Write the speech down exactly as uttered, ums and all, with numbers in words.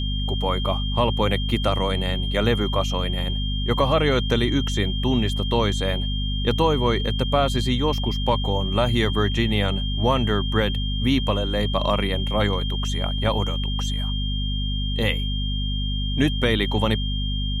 pikkupoika halpoine kitaroineen ja levykasoineen, joka harjoitteli yksin tunnista toiseen ja toivoi, että pääsisi joskus pakoon lähiö Virginian Wonder Bread viipaleleipäarjen rajoituksia ja odotuksia. Ei. Nyt peilikuvani